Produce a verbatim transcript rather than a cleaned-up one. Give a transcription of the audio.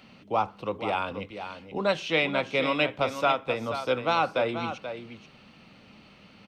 quattro piani. Una scena che non è passata inosservata ai vicini